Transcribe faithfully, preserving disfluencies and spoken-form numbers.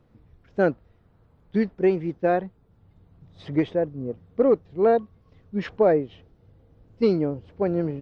Portanto, tudo para evitar se gastar dinheiro. Por outro lado, os pais tinham, suponhamos,